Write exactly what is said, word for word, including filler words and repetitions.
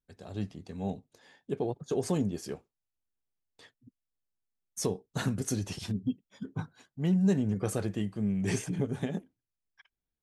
えっと、歩いていても、やっぱ私遅いんですよ。そう。物理的に。みんなに抜かされていくんですよね。